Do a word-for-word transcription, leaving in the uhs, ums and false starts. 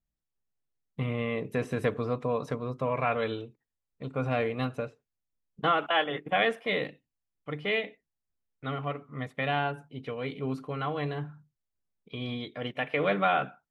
Eh, entonces se puso todo, se puso todo raro el, el cosa de adivinanzas. No, dale, ¿sabes qué? ¿Por qué no mejor me esperas y yo voy y busco una buena? Y ahorita que vuelva,